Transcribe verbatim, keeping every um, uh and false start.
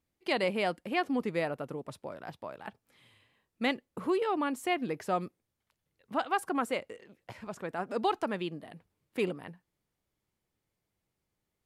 tycker jag det är helt, helt motiverat att ropa spoiler, spoiler. Men hur gör man sen liksom, vad, vad ska man säga, vad ska vi ta, Borta med vinden, filmen.